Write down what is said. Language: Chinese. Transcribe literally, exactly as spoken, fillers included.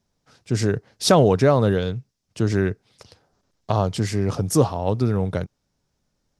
就是像我这样的人，就是啊，就是很自豪的那种感觉。